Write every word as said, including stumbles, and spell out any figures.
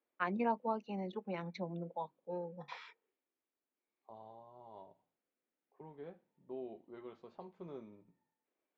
아니라고 하기에는 조금 양심 없는 것 같고. 아, 그러게? 너 왜 그랬어? 샴푸는